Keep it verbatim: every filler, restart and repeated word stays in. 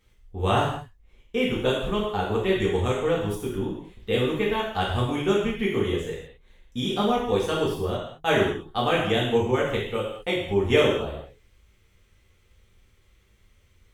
ৱাহ! এই দোকানখনত আগতে ব্যৱহাৰ কৰা বস্তুটো তেওঁলোকে তাৰ আধা মূল্যত বিক্ৰী কৰি আছে। ই আমাৰ পইচা বচোৱা আৰু আমাৰ জ্ঞান বঢ়োৱাৰ ক্ষেত্ৰত এক বঢ়িয়া উপায়।